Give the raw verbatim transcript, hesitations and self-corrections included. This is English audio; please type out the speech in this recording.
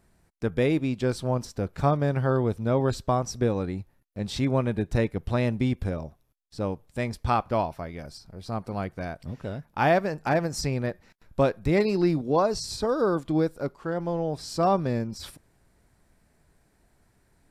The baby just wants to come in her with no responsibility, and she wanted to take a Plan B pill. So things popped off, I guess, or something like that. Okay. I haven't I haven't seen it, but Danny Lee was served with a criminal summons